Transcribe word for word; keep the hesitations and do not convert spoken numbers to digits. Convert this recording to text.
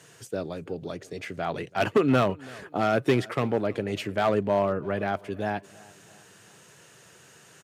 that light bulb likes Nature Valley. I don't know. Uh, things crumbled like a Nature Valley bar right after that.